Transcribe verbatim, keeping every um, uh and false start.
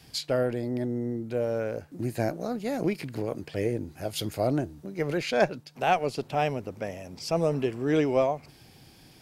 starting, and uh, we thought, well, yeah, we could go out and play and have some fun, and we'll give it a shot. That was the time of the band. Some of them did really well.